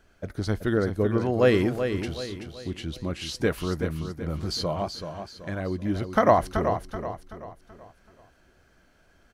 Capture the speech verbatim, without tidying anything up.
because I figured I'd go to the lathe, which is which is much stiffer than than the saw, and I would use a cutoff, cut off, cut off, cut off.